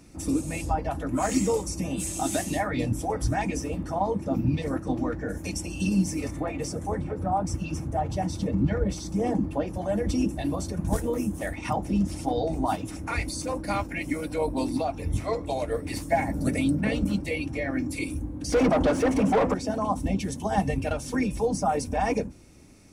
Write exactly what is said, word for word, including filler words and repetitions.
Food made by Doctor Marty Goldstein, a veterinarian. Forbes magazine called the Miracle Worker. It's the easiest way to support your dog's easy digestion, nourished skin, playful energy, and most importantly, their healthy, full life. I'm so confident your dog will love it. Your order is back with a ninety day guarantee. Save up to fifty-four percent off Nature's Blend and get a free full-size bag of